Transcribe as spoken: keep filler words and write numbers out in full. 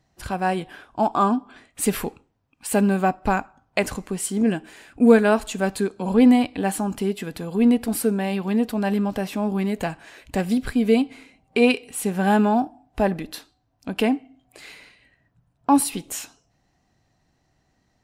travail en un, c'est faux. Ça ne va pas être possible, ou alors tu vas te ruiner la santé, tu vas te ruiner ton sommeil, ruiner ton alimentation, ruiner ta, ta vie privée, et c'est vraiment pas le but, ok ? Ensuite,